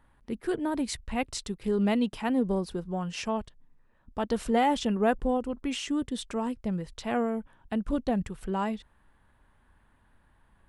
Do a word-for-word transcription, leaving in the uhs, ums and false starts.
They could not expect to kill many cannibals with one shot, but the flash and report would be sure to strike them with terror and put them to flight.